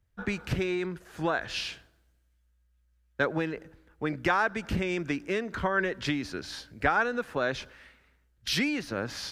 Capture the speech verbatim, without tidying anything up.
became flesh, that when, when God became the incarnate Jesus, God in the flesh, Jesus